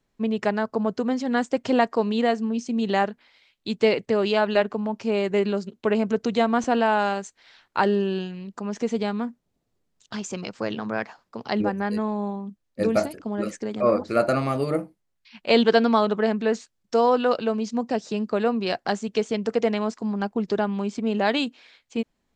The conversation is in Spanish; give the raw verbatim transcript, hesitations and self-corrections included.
Dominicana, como tú mencionaste que la comida es muy similar y te, te oí hablar como que de los, por ejemplo, tú llamas a las, al, ¿cómo es que se llama? Ay, se me fue el nombre ahora, como al Los- banano El, pa- dulce, ¿cómo es lo- que le oh, llamamos? plátano maduro. El plátano maduro, por ejemplo, es todo lo, lo mismo que aquí en Colombia, así que siento que tenemos como una cultura muy similar y sí,